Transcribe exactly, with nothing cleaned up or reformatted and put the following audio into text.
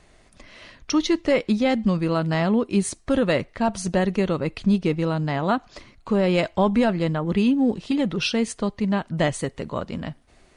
Čućete jednu vilanelu iz prve Kapsbergerove knjige Vilanela, koja je objavljena u Rimu hiljadu šeststo desete. godine.